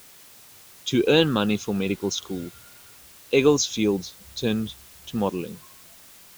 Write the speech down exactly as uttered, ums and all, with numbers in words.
To earn money for medical school, Egglesfield turned to modelling.